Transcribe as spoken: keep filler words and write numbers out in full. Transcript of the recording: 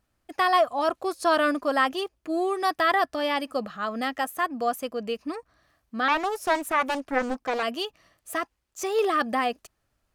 विक्रेतालाई अर्को चरणका लागि पूर्णता र तयारीको भावनाका साथ बसेको देख्नु मानव संसाधन प्रमुखका लागि साँच्चै लाभदायक थियो।